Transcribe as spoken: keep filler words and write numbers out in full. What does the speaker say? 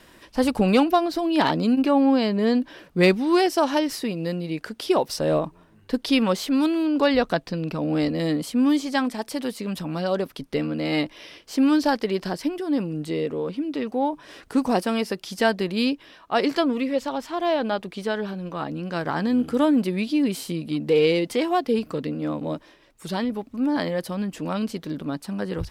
사실 공영방송이 아닌 경우에는 외부에서 할 수 있는 일이 극히 없어요. 특히 뭐 신문 권력 같은 경우에는 신문 시장 자체도 지금 정말 어렵기 때문에 신문사들이 다 생존의 문제로 힘들고 그 과정에서 기자들이 아 일단 우리 회사가 살아야 나도 기자를 하는 거 아닌가라는 음. 그런 이제 위기의식이 내재화돼 있거든요. 뭐 부산일보뿐만 아니라 저는 중앙지들도 마찬가지로